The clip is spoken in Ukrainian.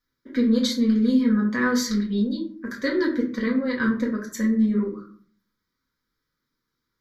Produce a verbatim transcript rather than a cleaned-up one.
Північної Ліги Матео Сальвіні активно підтримує антивакцинний рух.